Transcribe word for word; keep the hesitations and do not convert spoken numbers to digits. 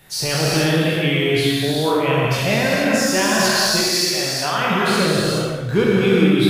Hamilton is four and ten, Sask six and nine. Here's some good news